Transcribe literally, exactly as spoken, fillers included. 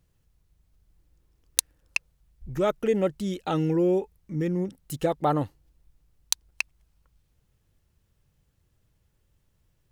Juaklen noti anglo menu tikak pano.